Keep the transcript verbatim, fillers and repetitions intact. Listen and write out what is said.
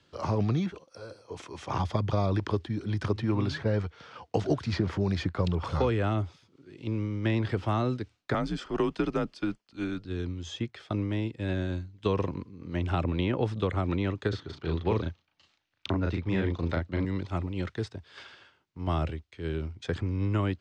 harmonie uh, of, of Havabra literatuur, literatuur willen schrijven, of ook die symfonische kant op gaan? Oh ja, in mijn geval de kans is groter dat het, uh, de muziek van mij uh, door mijn harmonie of door harmonieorkest gespeeld wordt. Omdat ik meer in contact ben nu met harmonieorkesten. Maar ik uh, zeg nooit